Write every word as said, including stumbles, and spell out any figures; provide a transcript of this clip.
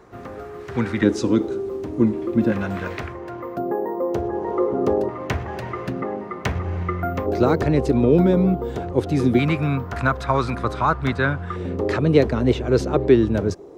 und wieder zurück und miteinander. Klar kann jetzt im Momem auf diesen wenigen knapp tausend Quadratmeter kann man ja gar nicht alles abbilden, aber es